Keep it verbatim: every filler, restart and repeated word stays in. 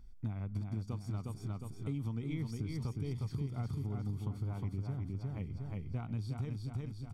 Nou ja, dus, dus dat is inderdaad, dat is inderdaad een van de eerste strategisch goed uitgevoerde moves van Ferrari dit jaar. Dit jaar. Hey, hey. Ja, nee, het hele